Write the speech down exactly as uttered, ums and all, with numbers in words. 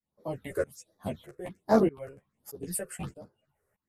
Particles had to be everywhere, so the reception the